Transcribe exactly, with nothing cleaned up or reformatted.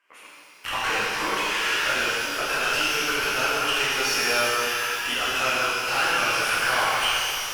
Okay, gut. Eine Alternative könnte darin bestehen, dass ihr die Anteile teilweise verkauft.